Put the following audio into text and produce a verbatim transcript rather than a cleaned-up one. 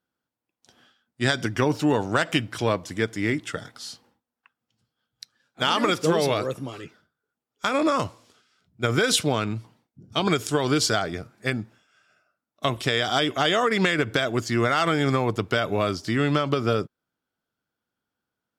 You had to go through a record club to get the eight tracks. Now I'm going to throw a worth money. I don't know. Now this one, I'm going to throw this at you. And okay, I, I already made a bet with you, and I don't even know what the bet was. Do you remember the